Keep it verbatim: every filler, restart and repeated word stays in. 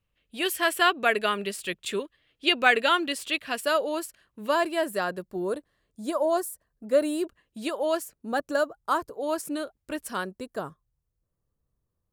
یُس ہسا بڈگام ڈسٹرک چھُ یہِ بڈگام ڈسٹرک ہسا اوس واریاہ زیادٕ پور یہِ اوس غریٖب یہِ اوس مطلب اتھ اوس نہٕ پرژھان تہِ کانٛہہ۔